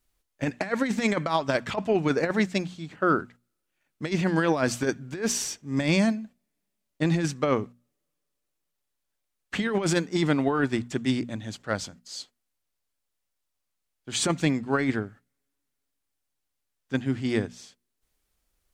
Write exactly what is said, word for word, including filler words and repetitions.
And everything about that, coupled with everything he heard, made him realize that this man in his boat, Peter wasn't even worthy to be in his presence. There's something greater than who he is.